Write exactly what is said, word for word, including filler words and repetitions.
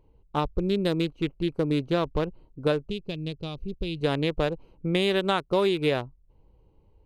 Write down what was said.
अपनी नमीं चिट्टी कमीजा उप्पर गलती कन्नै कॉफी पेई जाने पर में रन्हाका होई गेआ।